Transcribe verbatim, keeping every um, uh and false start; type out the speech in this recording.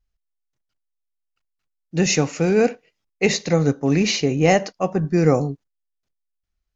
De sjauffeur is troch de polysje heard op it buro.